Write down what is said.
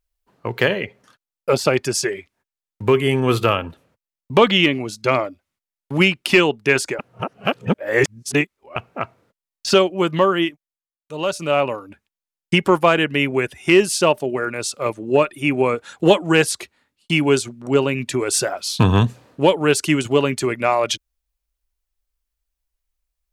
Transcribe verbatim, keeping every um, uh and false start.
Okay. A sight to see. Boogieing was done. Boogieing was done. We killed disco. So with Murray, the lesson that I learned, he provided me with his self-awareness of what he was, what risk he was willing to assess, mm-hmm. what risk he was willing to acknowledge.